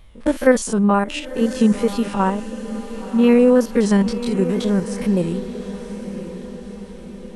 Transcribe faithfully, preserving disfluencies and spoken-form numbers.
The first of March, eighteen fifty-five, Neri was presented to the Vigilance Committee.